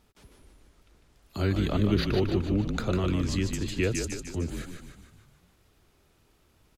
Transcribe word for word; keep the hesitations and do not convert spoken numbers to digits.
All die angestaute Wut kanalisiert sich jetzt und